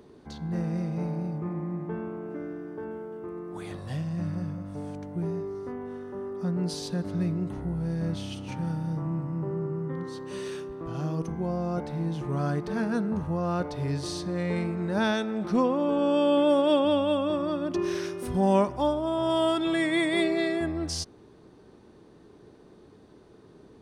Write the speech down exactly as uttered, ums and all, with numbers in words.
name. We're left with unsettling questions about what is right and what is sane and good, for only